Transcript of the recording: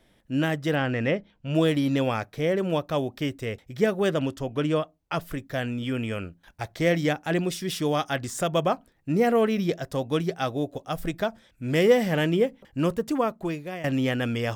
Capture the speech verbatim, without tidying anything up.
na njĩra nene mweri-inĩ wa kerĩ mwaka ũkĩte gĩa gwetha mũtongoria wa African Union. Akĩaria arĩ mũciĩ ũcio wa Addis Ababa, nĩ aroririe atongoria a gũkũ Afrika meyeheranie na ũteti wa kwĩgayania na mĩahu